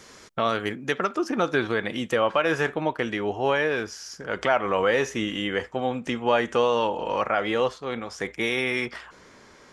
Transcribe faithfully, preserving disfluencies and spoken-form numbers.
No, de, de pronto sí no te suene y te va a parecer como que el dibujo es, eh, claro, lo ves y, y ves como un tipo ahí todo rabioso y no sé qué,